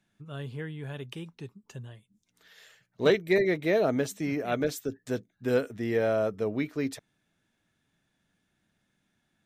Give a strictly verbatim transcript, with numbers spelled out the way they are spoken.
I hear you had a gig to, tonight. Late gig again. I missed the I missed the the the the uh, the weekly. T-